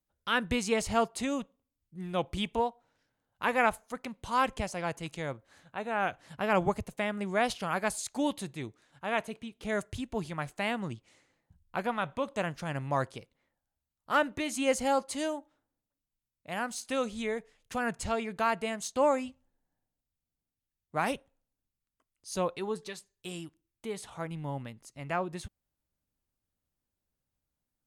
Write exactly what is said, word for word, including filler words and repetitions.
I'm busy as hell too, you know, people. I got a freaking podcast I gotta take care of. I gotta, I gotta work at the family restaurant. I got school to do. I gotta take care of people here, my family. I got my book that I'm trying to market. I'm busy as hell too. And I'm still here trying to tell your goddamn story. Right? So it was just a disheartening moment. And that was this